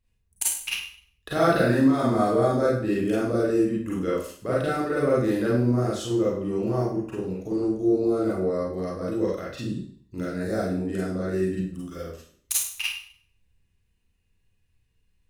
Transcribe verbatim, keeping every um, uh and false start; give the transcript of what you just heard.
Taata ne maama abambadde ebyambalo ebiddugavu batambula bagenda mu maaso nga buli omu akutte omukono gw'omwana waabwe abali wakati nga naye ali mu byambalo ebiddugavu.